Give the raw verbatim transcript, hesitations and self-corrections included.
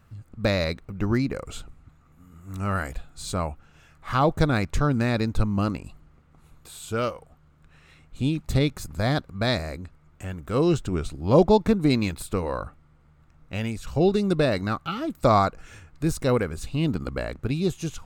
bag of Doritos. All right, so how can I turn that into money? So he takes that bag and goes to his local convenience store, and he's holding the bag. Now, I thought this guy would have his hand in the bag, but he is just